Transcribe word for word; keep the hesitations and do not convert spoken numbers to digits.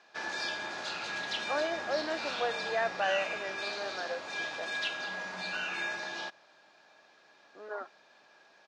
Hoy, hoy no es un buen día para en el mundo de Marochita. No.